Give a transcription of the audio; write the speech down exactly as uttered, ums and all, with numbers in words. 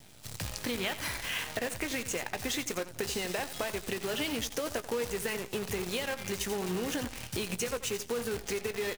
Привет! Расскажите, опишите, вот точнее, да, в паре предложений, что такое дизайн интерьеров, для чего он нужен и где вообще используют три дэ